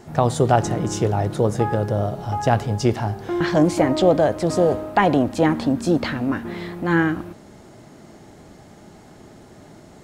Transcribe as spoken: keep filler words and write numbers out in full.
告诉大家一起来做这个的呃家庭祭坛。很想做的就是带领家庭祭坛嘛，那。